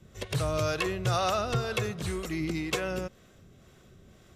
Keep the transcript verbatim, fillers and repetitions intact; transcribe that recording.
तारे नाल जुड़ी रह